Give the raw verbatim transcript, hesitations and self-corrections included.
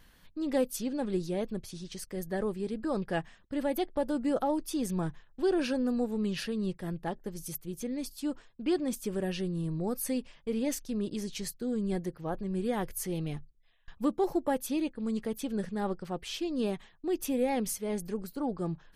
негативно влияет на психическое здоровье ребенка, приводя к подобию аутизма, выраженному в уменьшении контактов с действительностью, бедности выражения эмоций, резкими и зачастую неадекватными реакциями. В эпоху потери коммуникативных навыков общения мы теряем связь друг с другом,